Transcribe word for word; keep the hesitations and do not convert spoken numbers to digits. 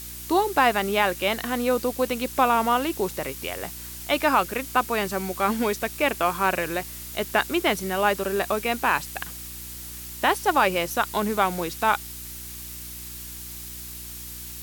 Tuon päivän jälkeen hän joutuu kuitenkin palaamaan likusteritielle, eikä Hagrid tapojensa mukaan muista kertoa Harrylle, että miten sinne laiturille oikein päästään. Tässä vaiheessa on hyvä muistaa,